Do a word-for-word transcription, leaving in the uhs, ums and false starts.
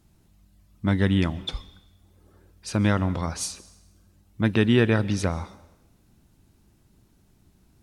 Magali entre. Sa mère l'embrasse. Magali a l'air bizarre.